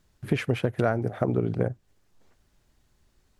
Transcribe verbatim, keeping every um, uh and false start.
مفيش مشاكل عندي الحمد لله.